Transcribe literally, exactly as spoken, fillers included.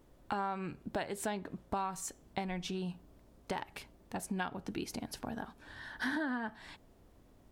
Um, but it's like Boss Energy Deck. That's not what the B stands for, though.